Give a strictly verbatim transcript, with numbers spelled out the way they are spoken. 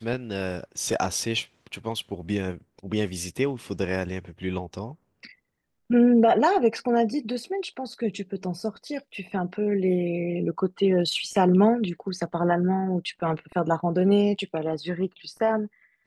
semaines, euh, c'est assez, je, je pense, pour bien, pour bien visiter ou il faudrait aller un peu plus longtemps? Hmm, bah là, avec ce qu'on a dit, deux semaines, je pense que tu peux t'en sortir. Tu fais un peu les, le côté euh, suisse-allemand, du coup, ça parle allemand, où tu peux un peu faire de la randonnée, tu peux aller à Zurich, Lucerne.